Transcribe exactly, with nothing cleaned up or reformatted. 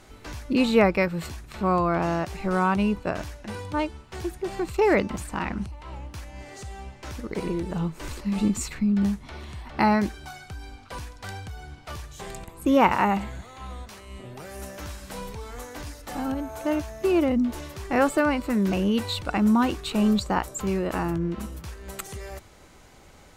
Usually I go for, for uh, Hirani, but like, let's go for Firen this time. Really long loading screen there. Um, so yeah. Uh, I went for Firen. I also went for Mage, but I might change that to um,